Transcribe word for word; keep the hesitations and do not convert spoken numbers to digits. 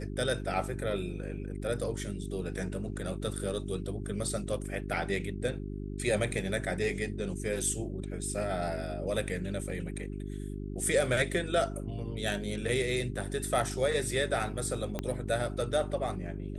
التلات على فكره ال- ال- التلاته اوبشنز دولت، يعني انت ممكن، او التلات خيارات دول، انت ممكن مثلا تقعد في حته عاديه جدا، في اماكن هناك عاديه جدا وفيها سوق وتحسها ولا كاننا في اي مكان. وفي اماكن لا، م- يعني اللي هي ايه، انت هتدفع شويه زياده عن مثلا لما تروح دهب. طب دهب طبعا يعني